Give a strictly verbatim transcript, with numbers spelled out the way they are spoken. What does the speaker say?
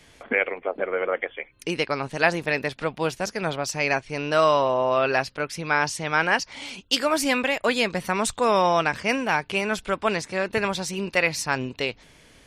Un placer, un placer, de verdad que sí. Y de conocer las diferentes propuestas que nos vas a ir haciendo las próximas semanas. Y como siempre, oye, empezamos con agenda. ¿Qué nos propones? ¿Qué tenemos así interesante?